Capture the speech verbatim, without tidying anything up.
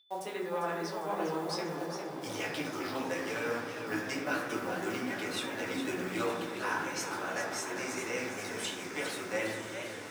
Les devoirs à la maison, il y a quelques jours d'ailleurs, le département de l'éducation de la ville de New York a restreint l'accès des élèves et aussi du personnel